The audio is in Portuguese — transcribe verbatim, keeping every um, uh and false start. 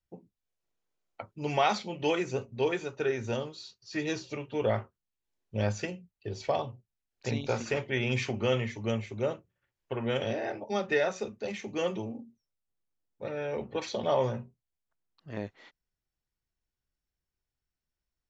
no máximo dois, dois a três anos, se reestruturar. Não é assim que eles falam? Tem sim, que estar sim. sempre enxugando, enxugando, enxugando. O problema é, uma dessa, está enxugando é, o profissional, né? É.